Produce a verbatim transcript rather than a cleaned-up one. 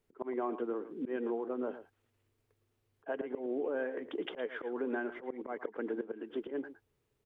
coming onto the main road on the had to go uh, Cash Road and then flowing back up into the village again.